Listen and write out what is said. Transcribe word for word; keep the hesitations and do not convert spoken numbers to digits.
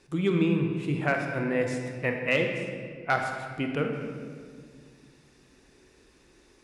Do you mean she has a nest and eggs? Asked Peter.